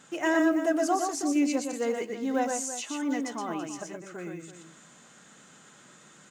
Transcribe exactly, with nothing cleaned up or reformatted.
Um, there was also some news yesterday that U S China ties have improved.